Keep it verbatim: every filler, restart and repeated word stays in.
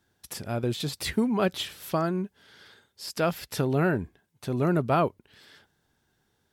Uh, there's just too much fun stuff to learn, to learn about.